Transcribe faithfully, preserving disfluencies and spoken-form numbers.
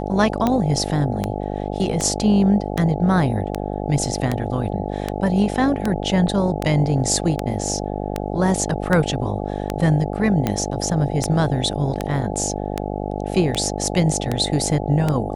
Like all his family, he esteemed and admired Missus van der Luyden, but he found her gentle, bending sweetness less approachable than the grimness of some of his mother's old aunts, fierce spinsters who said no